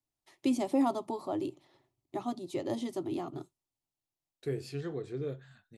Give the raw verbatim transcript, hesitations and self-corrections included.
并且非常的不合理，然后你觉得是怎么样呢？对，其实我觉得